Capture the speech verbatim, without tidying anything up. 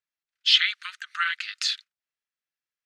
Shape of the bracket.